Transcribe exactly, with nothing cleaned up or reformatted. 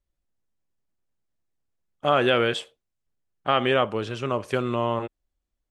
Ah, ya ves. Ah, mira, pues es una opción, no.